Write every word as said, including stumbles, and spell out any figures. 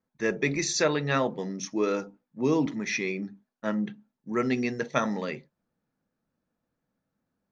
Their biggest selling albums were "World Machine" and "Running in the Family".